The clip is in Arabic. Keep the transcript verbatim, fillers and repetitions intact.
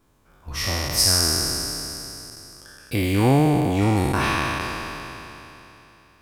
يوم